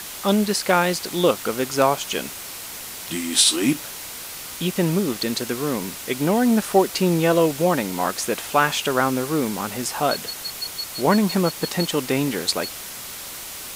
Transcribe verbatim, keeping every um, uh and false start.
undisguised look of exhaustion. Do you sleep? Ethan moved into the room, ignoring the fourteen yellow warning marks that flashed around the room on his H U D, warning him of potential dangers like